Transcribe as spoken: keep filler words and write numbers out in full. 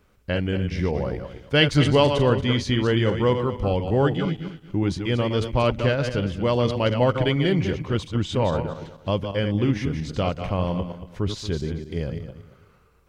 and enjoy. Thanks as well to our D C radio broker, Paul Gorgie, who is in on this podcast, as well as my marketing ninja, Chris Broussard of Enlutions dot com, for sitting in.